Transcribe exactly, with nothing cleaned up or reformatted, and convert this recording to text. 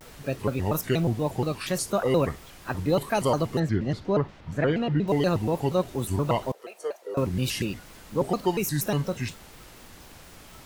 Petrovi Horskému dôchodok šesťsto eur. Ak by odchádzal do penzie neskôr, zrejme by bol jeho dôchodok už zhruba o tridsať eur nižší. Dôchodkový systém totiž